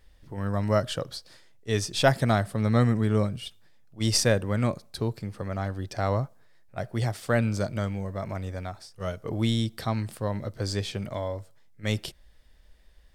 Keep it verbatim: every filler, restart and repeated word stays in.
when we run workshops, is Shaq and I, from the moment we launched, we said we're not talking from an ivory tower. Like, we have friends that know more about money than us. Right. But we come from a position of making